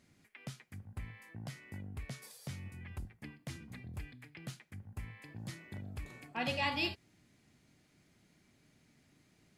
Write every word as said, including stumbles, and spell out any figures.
Adik-adik,